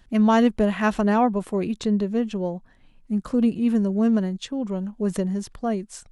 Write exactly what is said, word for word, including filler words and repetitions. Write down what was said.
It might have been half an hour before each individual, including even the women and children, was in his plates.